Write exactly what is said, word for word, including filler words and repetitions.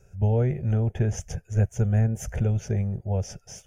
The boy noticed that the man's clothing was